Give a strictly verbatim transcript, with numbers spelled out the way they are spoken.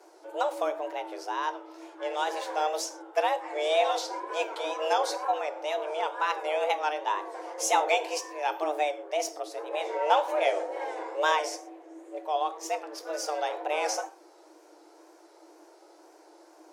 não foi concretizado e nós estamos tranquilos de que não se cometeu de minha parte nenhuma irregularidade. Se alguém quis tirar proveito desse procedimento, não fui eu, mas me coloco sempre à disposição da imprensa